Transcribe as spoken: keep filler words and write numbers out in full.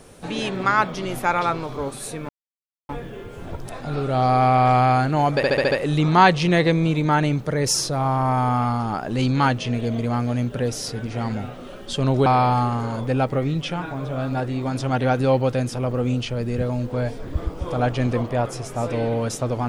Immagini sarà l'anno prossimo. Allora, no, vabbè, beh, beh, l'immagine che mi rimane impressa, le immagini che mi rimangono impresse, diciamo, sono quella della provincia, quando siamo andati, quando siamo arrivati dopo Potenza alla provincia, vedere comunque tutta la gente in piazza è stato, è stato fantastico.